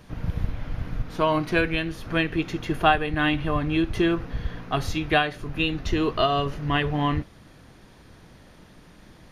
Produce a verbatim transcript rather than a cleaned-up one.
So until again, this is Brandon P two two five eight nine here on YouTube. I'll see you guys for game two of my one.